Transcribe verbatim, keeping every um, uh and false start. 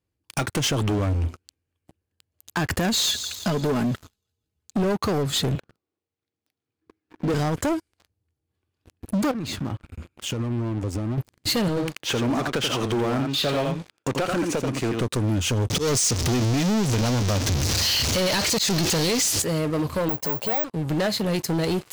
אקטש ארדואן. אקטש ארדואן. לא קרוב של. ביררת? בוא נשמע. שלום נועם וזנה. שלום. שלום אקטש ארדואן. שלום. אותך אני קצת מכיר אותו טוב מאשר אותו, אז ספרי מי הוא ולמה באתם. אקטש הוא גיטריסט במקור מטורקיה, הוא בנה של העיתונאית